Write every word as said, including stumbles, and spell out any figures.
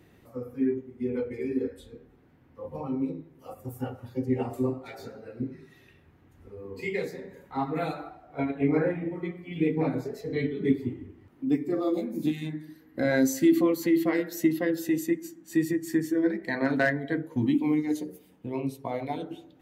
আস্তে আস্তে ইয়েটা বেড়ে যাচ্ছে, তখন আমি আস্তে আস্তে আপনার কাছে আসলাম। আচ্ছা জানি তো ঠিক আছে, আমরা এমআরআই রিপোর্টে কি লেখা আছে সেটা একটু দেখি। দেখতে পাবেন যে C four, C five, C five, C six, C six, C seven এ ক্যানাল ডায়ামিটার খুবই কমে গেছে এবং স্পাইনাল